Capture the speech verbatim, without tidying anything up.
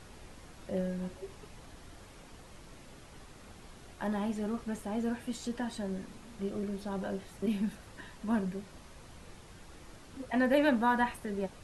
آه، انا عايزه اروح، بس عايزه اروح في الشتاء عشان بيقولوا صعب قوي في الصيف برضو. انا دايما بقعد احسب يعني